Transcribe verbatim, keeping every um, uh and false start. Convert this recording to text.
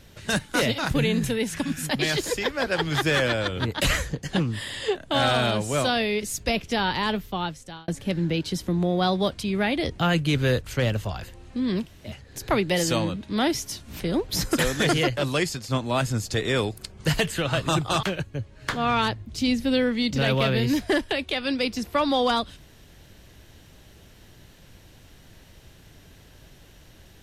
yeah. put into this conversation. Merci, mademoiselle. oh, uh, well. So, Spectre, out of five stars. Kevin Beaches from Morwell. What do you rate it? I give it three out of five. Mm. Yeah. It's probably better Solid. than most films. So at least, yeah. at least it's not licensed to ill. That's right. All right. Cheers for the review today, no Kevin. Kevin Beaches from Morwell.